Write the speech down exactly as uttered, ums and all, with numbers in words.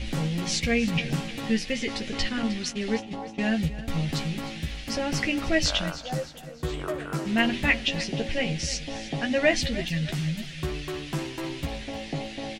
The stranger, whose visit to the town was the original germ of the party, was asking questions about the manufacturers of the place and the rest of the gentlemen.